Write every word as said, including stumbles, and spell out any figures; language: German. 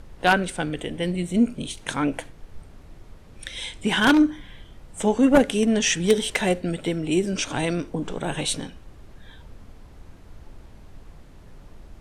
gar nicht vermitteln, denn sie sind nicht krank. Sie haben vorübergehende Schwierigkeiten mit dem Lesen, Schreiben und oder Rechnen.